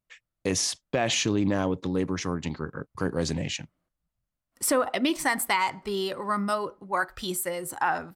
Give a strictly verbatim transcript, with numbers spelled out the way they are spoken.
especially now with the labor shortage and great, great resignation. So it makes sense that the remote work pieces of